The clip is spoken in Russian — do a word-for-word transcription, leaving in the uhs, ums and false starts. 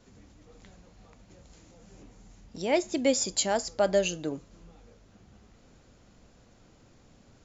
я тебя сейчас подожду